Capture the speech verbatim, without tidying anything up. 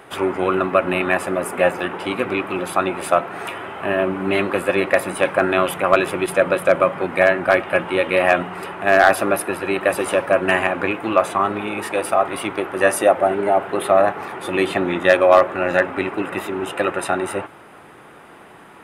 Through roll number, name, SMS, gadget, ठीक है, बिल्कुल आसानी के साथ नेम के ज़रिए कैसे चेक करना है उसके हवाले से भी स्टेप बाय स्टेप आपको गाइड कर दिया गया है। एसएमएस के ज़रिए कैसे चेक करना है बिल्कुल आसानी इसके साथ, इसी पेज पर जैसे आप आएंगे आपको सारा सोल्यूशन मिल जाएगा और अपना रिजल्ट बिल्कुल किसी मुश्किल परेशानी से